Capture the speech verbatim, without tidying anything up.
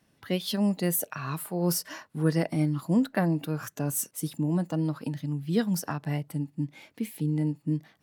Brechung des A F Os wurde ein Rundgang durch das sich momentan noch in Renovierungsarbeiten befindenden